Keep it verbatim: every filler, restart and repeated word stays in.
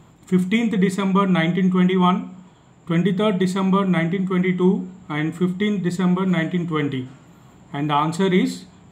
fifteenth December nineteen twenty-one, twenty-third December nineteen twenty-two and fifteenth December nineteen twenty, and the answer is